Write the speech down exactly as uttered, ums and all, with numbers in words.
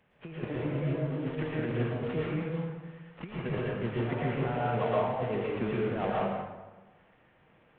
Jesus is the